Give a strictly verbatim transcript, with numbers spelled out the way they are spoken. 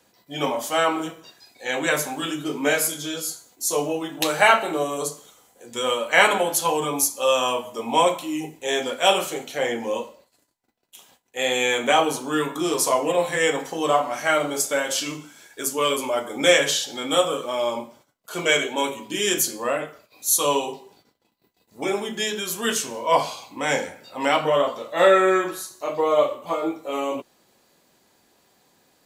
you know, my family, and we had some really good messages. So what we what happened was the animal totems of the monkey and the elephant came up, and that was real good. So I went ahead and pulled out my Hanuman statue as well as my Ganesh and another um, Kemetic monkey deity, right? So when we did this ritual, oh man, I mean, I brought out the herbs, I brought out the, um,